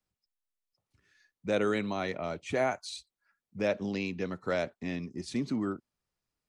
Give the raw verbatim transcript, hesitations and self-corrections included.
that are in my uh, chats that lean Democrat, and it seems that we're